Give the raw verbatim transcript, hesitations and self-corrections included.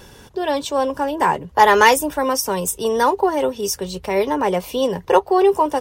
durante o ano calendário. Para mais informações e não correr o risco de cair na malha fina, procure um contador